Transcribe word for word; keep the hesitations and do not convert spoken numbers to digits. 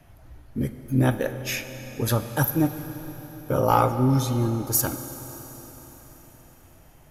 Mikhnevich was of ethnic Belarusian descent.